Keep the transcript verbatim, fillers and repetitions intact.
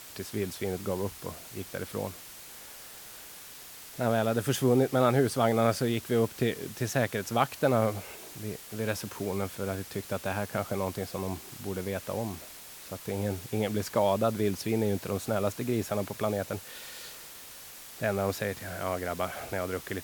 tills vildsvinet gav upp och gick därifrån. När han väl hade försvunnit mellan husvagnarna så gick vi upp till, till säkerhetsvakterna vid, vid receptionen för att vi tyckte att det här kanske är någonting som de borde veta om. Så att ingen, ingen blir skadad. Vildsvin är ju inte de snällaste grisarna på planeten. Det enda de säger till ja grabbar, när jag har druckit lite